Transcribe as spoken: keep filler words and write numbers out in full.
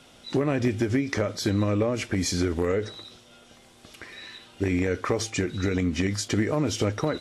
When I did the V-cuts in my large pieces of work, the uh, cross drilling jigs, to be honest, I quite